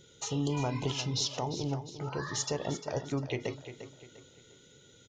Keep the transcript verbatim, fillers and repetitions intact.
Sending vibration strong enough to register an acute detect.